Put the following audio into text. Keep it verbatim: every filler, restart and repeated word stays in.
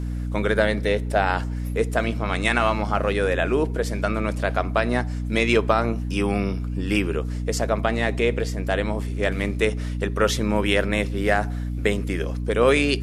Concretamente esta, esta misma mañana vamos a Arroyo de la Luz presentando nuestra campaña Medio Pan y un Libro. Esa campaña que presentaremos oficialmente el próximo viernes día veintidós. Pero hoy